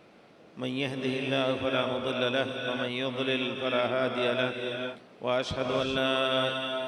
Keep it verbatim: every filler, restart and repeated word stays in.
من يهده الله فلا مضل له ومن يضلل فلا هادي له وأشهد أن لا